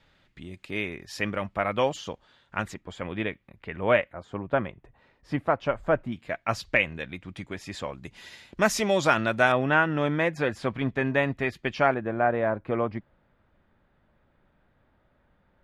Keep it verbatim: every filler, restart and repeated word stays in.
e che sembra un paradosso, anzi possiamo dire che lo è assolutamente, si faccia fatica a spenderli tutti questi soldi. Massimo Osanna da un anno e mezzo è il sovrintendente speciale dell'area archeologica